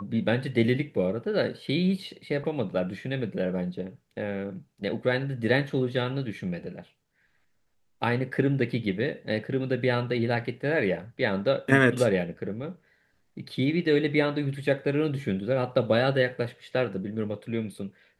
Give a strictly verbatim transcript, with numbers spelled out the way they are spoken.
Bir, bence delilik bu arada da şeyi hiç şey yapamadılar, düşünemediler bence. Ee, ya Ukrayna'da direnç olacağını düşünmediler. Aynı Kırım'daki gibi. E, Kırım'ı da bir anda ilhak ettiler ya. Bir anda yuttular Evet. yani Kırım'ı. E, Kiev'i de öyle bir anda yutacaklarını düşündüler. Hatta bayağı da yaklaşmışlardı. Bilmiyorum hatırlıyor musun?